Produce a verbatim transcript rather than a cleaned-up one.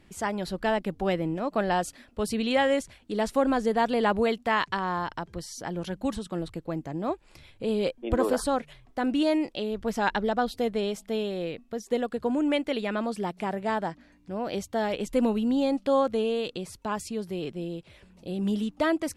años o cada que pueden, ¿no? Con las posibilidades y las formas de darle la vuelta a, a pues a los recursos con los que cuentan, ¿no? Eh, profesor, también eh, pues a, hablaba usted de este, pues de lo que comúnmente le llamamos la cargada, ¿no? Esta, este movimiento de espacios de, de eh, militantes